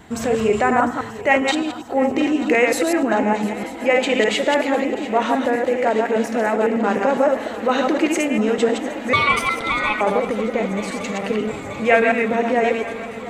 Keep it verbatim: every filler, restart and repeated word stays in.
स्थळी येताना त्यांची कोणतीही गैरसोय होणार नाही याची दक्षता घ्यावी। वाहनतळ ते कार्यक्रम स्थळावरील मार्गावर वाहतुकीचे नियोजन बाबतही त्यांनी सूचना केली। यावेळी विभागीय आयुक्त